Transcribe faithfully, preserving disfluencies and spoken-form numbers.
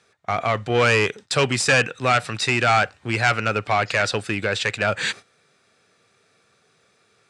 Uh, our boy Toby said, live from T Dot. We have another podcast. Hopefully you guys check it out.